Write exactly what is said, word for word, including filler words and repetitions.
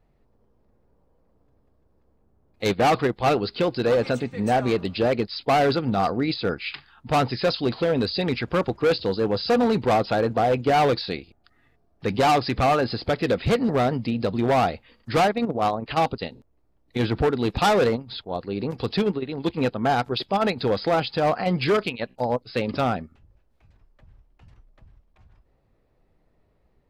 A Valkyrie pilot was killed today attempting to navigate the jagged spires of Not Research. Upon successfully clearing the signature purple crystals, it was suddenly broadsided by a Galaxy. The Galaxy pilot is suspected of hit-and-run D W I, driving while incompetent. He was reportedly piloting, squad leading, platoon leading, looking at the map, responding to a slash tail, and jerking it all at the same time.